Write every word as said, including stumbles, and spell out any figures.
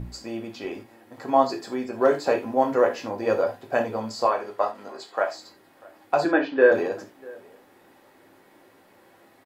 to the E V G and commands it to either rotate in one direction or the other, depending on the side of the button that is pressed. As we mentioned earlier,